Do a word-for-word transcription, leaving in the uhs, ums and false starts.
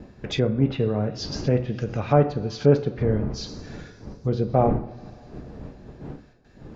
meteorites stated that the height of its first appearance was about